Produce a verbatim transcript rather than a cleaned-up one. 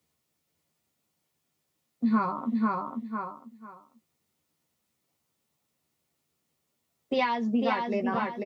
हाँ हाँ हाँ हाँ। प्याज भी काट प्याज भी लेना। काट